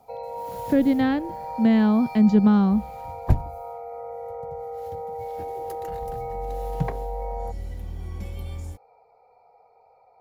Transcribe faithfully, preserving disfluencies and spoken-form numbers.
Ferdinand, Mel, and Jamal.